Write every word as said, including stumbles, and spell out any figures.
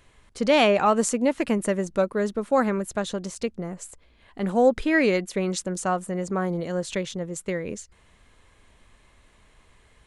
Today, all the significance of his book rose before him with special distinctness, and whole periods ranged themselves in his mind in illustration of his theories.